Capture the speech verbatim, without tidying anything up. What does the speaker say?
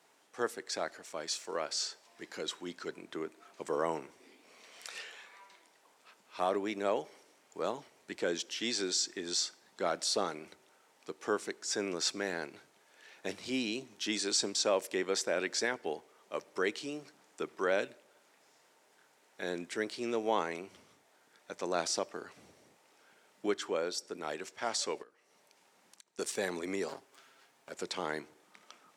perfect sacrifice for us because we couldn't do it of our own. How do we know? Well, because Jesus is God's Son, the perfect, sinless man. And he, Jesus himself, gave us that example of breaking the bread and drinking the wine at the Last Supper, which was the night of Passover, the family meal at the time